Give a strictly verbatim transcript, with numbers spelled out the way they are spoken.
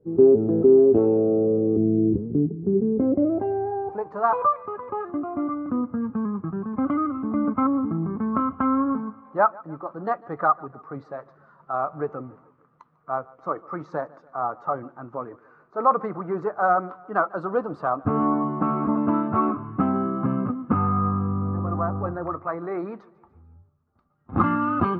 Flip to that. Yep, and you've got the neck pickup with the preset uh, rhythm, uh, sorry, preset uh, tone and volume. So a lot of people use it, um, you know, as a rhythm sound. And then when, when they want to play lead,